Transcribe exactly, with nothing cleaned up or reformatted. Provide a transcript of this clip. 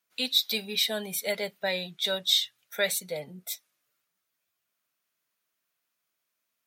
Each division is headed by a Judge-President.